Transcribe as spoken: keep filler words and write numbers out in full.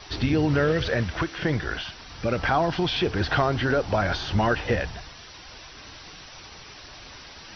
steel nerves, and quick fingers, but a powerful ship is conjured up by a smart head.